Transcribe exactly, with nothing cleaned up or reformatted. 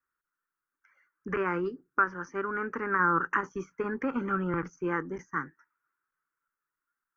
De ahí pasó a ser un entrenador asistente en la Universidad de St.